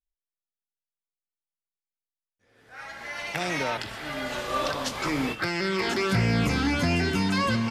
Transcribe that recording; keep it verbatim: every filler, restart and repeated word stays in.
Hang up.